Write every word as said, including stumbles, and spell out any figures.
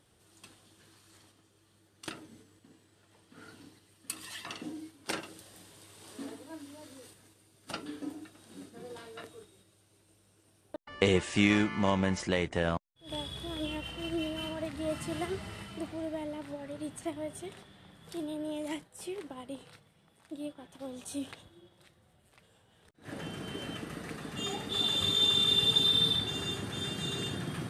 A few moments later. দেখো আমি এখন নিয়ে গিয়েছিলাম দুপুরবেলা বড়ের ইচ্ছা হয়েছে কিনে নিয়ে যাচ্ছি বাড়ি গিয়ে কথা বলছি।